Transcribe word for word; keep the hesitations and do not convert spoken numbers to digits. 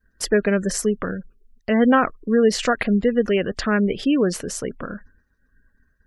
spoken of the sleeper. It had not really struck him vividly at the time that he was the sleeper.